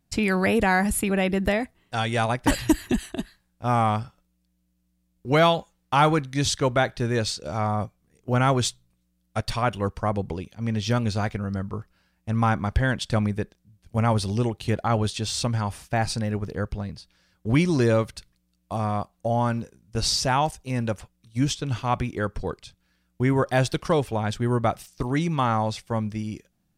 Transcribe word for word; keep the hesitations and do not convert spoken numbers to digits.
to your radar. See what I did there? Uh, yeah, I like that. uh, well, I would just go back to this. Uh, when I was a toddler, probably, I mean, as young as I can remember, and my, my parents tell me that when I was a little kid, I was just somehow fascinated with airplanes. We lived uh, on the south end of Houston Hobby Airport. We were, as the crow flies, we were about three miles from the